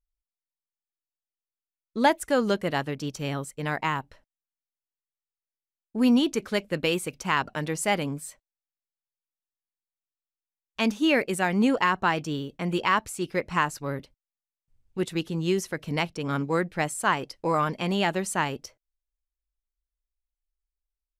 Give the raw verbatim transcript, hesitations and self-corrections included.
Let's go look at other details in our app. We need to click the Basic tab under Settings. And here is our new app I D and the app secret password, which we can use for connecting on WordPress site or on any other site.